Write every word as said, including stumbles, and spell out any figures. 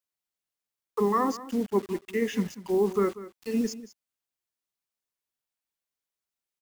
The last two publications cover case